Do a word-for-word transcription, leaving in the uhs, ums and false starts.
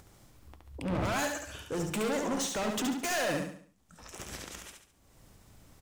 Alright, let's get it. Let's start to the game.